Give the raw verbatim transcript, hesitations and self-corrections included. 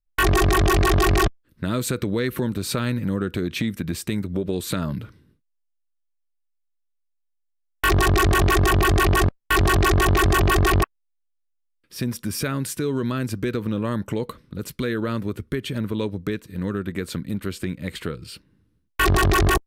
Now set the waveform to sine in order to achieve the distinct wobble sound. Since the sound still reminds a bit of an alarm clock, let's play around with the pitch envelope a bit in order to get some interesting extras.